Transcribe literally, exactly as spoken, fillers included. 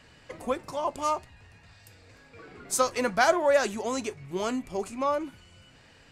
Quick Claw pop? So in a battle royale, you only get one Pokemon?